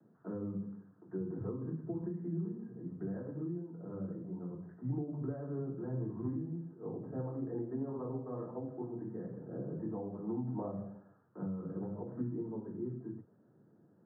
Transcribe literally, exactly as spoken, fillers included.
Um, de, de veldritsport is gegroeid, is blijven groeien. Uh, ik denk dat het skiën ook blijven, blijven groeien is, uh, op zijn manier. En ik denk dat we daar ook naar Hans voor moeten kijken. Hè. Het is al vernoemd, maar uh, hij was absoluut een van de eerste